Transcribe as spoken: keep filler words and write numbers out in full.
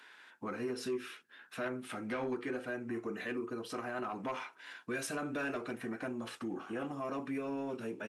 ولا هي صيف، فاهم؟ فالجو كده فاهم بيكون حلو كده بصراحه يعني على البحر. ويا سلام بقى لو كان في مكان مفتوح، يا نهار ابيض هيبقى